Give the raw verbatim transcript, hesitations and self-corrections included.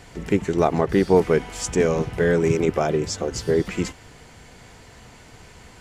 The peak, there's a lot more people, but still barely anybody, so it's very peaceful.